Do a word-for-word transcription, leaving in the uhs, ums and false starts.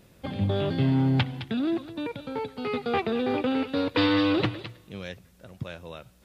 Anyway, I don't play a whole lot.